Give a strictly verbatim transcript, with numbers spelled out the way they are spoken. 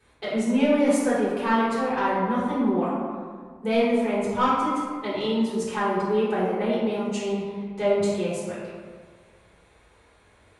It was merely a study of character and nothing more. Then the friends parted, and Ames was carried away by the night mail train down to Guestwick.